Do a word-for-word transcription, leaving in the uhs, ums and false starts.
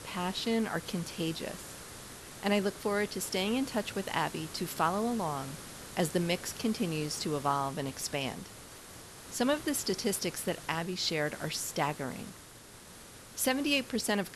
passion are contagious, and I look forward to staying in touch with Abby to follow along as the mix continues to evolve and expand. Some of the statistics that Abby shared are staggering. seventy-eight percent of